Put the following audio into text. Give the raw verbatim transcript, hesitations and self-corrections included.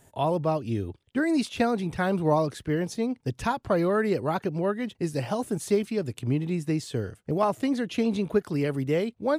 all about you. During these challenging times we're all experiencing, the top priority at Rocket Mortgage is the health and safety of the communities they serve. And while things are changing quickly every day, one